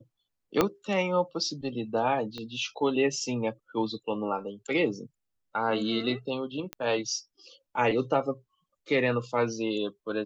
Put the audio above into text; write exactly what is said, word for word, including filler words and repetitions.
Eu tenho a possibilidade de escolher, assim, é porque eu uso o plano lá da empresa, aí ele Uhum. tem o Gympass. Aí eu tava querendo fazer, por